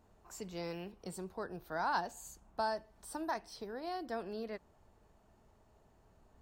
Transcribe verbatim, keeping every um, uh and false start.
Oxygen is important for us, but some bacteria don't need it.